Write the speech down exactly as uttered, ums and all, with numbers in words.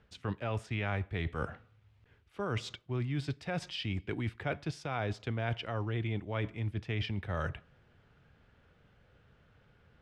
from L C I paper. First, we'll use a test sheet that we've cut to size to match our Radiant White invitation card.